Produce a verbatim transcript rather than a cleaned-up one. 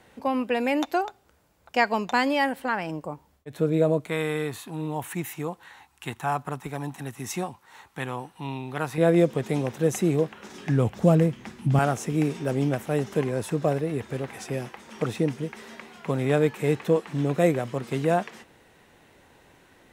Un complemento que acompaña al flamenco. Esto digamos que es un oficio que está prácticamente en extinción, pero mmm, gracias a Dios pues tengo tres hijos, los cuales van a seguir la misma trayectoria de su padre y espero que sea por siempre, con idea de que esto no caiga, porque ya